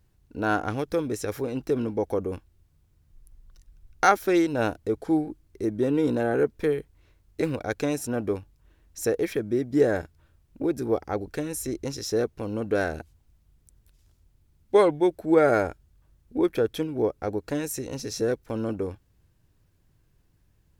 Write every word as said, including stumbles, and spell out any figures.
na ahotɔ mbesiafo ntam no bɔkɔ do. Afei na ekuw ebien no nyinaa reper ehu akansi no do. Sɛ ehwɛ beebi a wodzi wɔ agokansi nhyehyɛe pon no do a, bɔɔl kuw a wotwa tun wɔ agokansi nhyehyɛe pon no do.